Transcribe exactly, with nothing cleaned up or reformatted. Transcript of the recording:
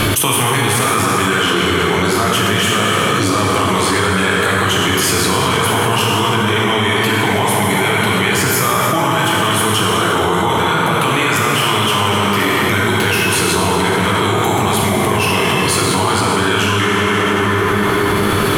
Što smo vidjeli sada zabilježili, ovo ne znači ništa za prognoziranje kako će biti sezona, jer smo prošle godine imali tijekom osmog i devetog mjeseca puno veći broj slučajeva nego ove godine, pa to nije značilo da ćemo imati neku tešku sezonu. Dakle, ukupno smo u prošloj sezoni zabilježili